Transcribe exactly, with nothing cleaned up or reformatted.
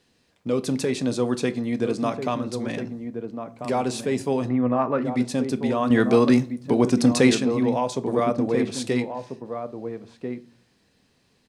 No temptation has overtaken you that is not common to man. God is faithful, and he will not let you be tempted beyond your ability, but with the temptation he will also provide the way of escape